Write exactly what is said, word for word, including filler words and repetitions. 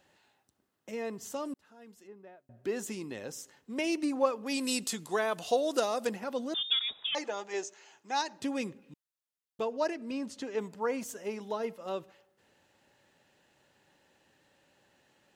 And sometimes in that busyness, maybe what we need to grab hold of and have a little sight of is not doing, but what it means to embrace a life of